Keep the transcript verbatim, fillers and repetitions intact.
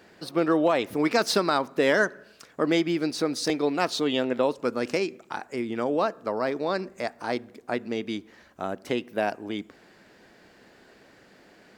husband or wife. And we got some out there, or maybe even some single, not so young adults, but like, hey, I, you know what? The right one, I'd, I'd maybe uh, take that leap.